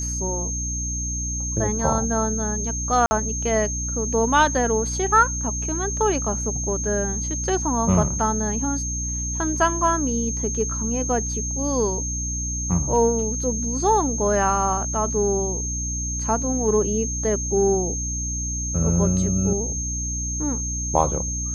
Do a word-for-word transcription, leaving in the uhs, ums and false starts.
없어. 그니까. 왜냐하면은 약간 이게 그 너 말대로 실화 다큐멘터리 같았거든. 실제 상황 응, 같다는 현 현장감이 되게 강해가지고 응, 어우 좀 무서운 거야. 나도 자동으로 이입되고 음, 그래가지고 응. 맞아.